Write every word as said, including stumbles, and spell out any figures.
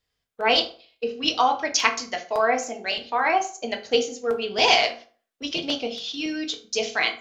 right? If we all protected the forests and rainforests in the places where we live, we could make a huge difference